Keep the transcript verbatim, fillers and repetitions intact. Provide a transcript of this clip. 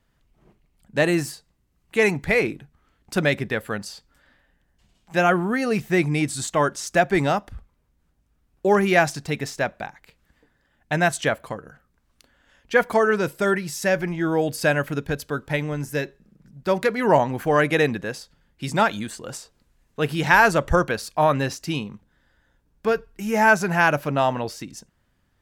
that is getting paid to make a difference, that I really think needs to start stepping up, or he has to take a step back. And that's Jeff Carter. Jeff Carter, the thirty-seven-year-old center for the Pittsburgh Penguins that, don't get me wrong before I get into this, he's not useless. Like, he has a purpose on this team, but he hasn't had a phenomenal season.